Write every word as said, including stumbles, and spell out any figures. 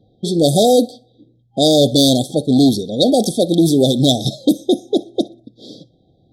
Losing a hug? Oh man, I fucking lose it. Like, I'm about to fucking lose it right now.